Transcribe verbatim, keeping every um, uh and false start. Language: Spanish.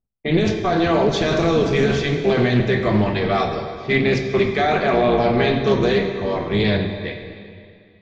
En español se ha traducido simplemente como nevado, sin explicar el elemento de corriente.